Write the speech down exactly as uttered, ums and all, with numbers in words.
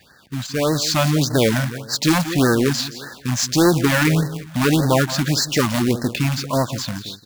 Rousseau's son was there, still furious, and still bearing bloody marks of his struggle with the king's officers.